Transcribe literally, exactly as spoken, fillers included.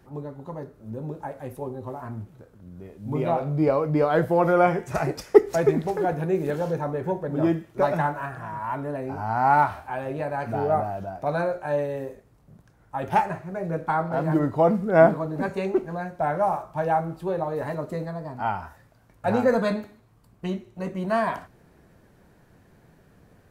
มึงกับกูก็ไปเดี๋ยวมึงไอโฟนกันคนละอันมึงก็เดี๋ยวเดี๋ยวไอโฟนอะไรใช่ไปถึงปุ๊บกันทีนี้เดี๋ยวก็ไปทำในพวกเป็นรายการอาหารอะไรอะไรเงี้ยนะคือว่าตอนนั้นไอไอแพะนะให้แม่งเดินตามอยู่คนอยู่คนหนึ่งถ้าเจ๊งใช่ไหมแต่ก็พยายามช่วยเราอย่าให้เราเจ๊งกันแล้วกันอันนี้ก็จะเป็นปีในปีหน้า